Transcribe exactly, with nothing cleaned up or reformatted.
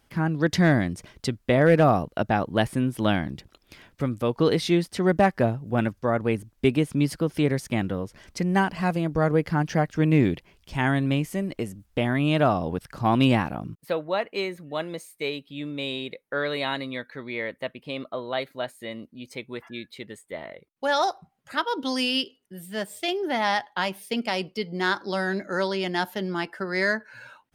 Khan returns to bare it all about lessons learned. From vocal issues to Rebecca, one of Broadway's biggest musical theater scandals, to not having a Broadway contract renewed, Karen Mason is burying it all with Call Me Adam. So what is one mistake you made early on in your career that became a life lesson you take with you to this day? Well, probably the thing that I think I did not learn early enough in my career